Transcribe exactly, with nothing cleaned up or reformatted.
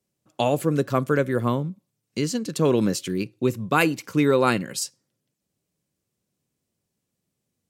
all from the comfort of your home, isn't a total mystery with Byte clear aligners.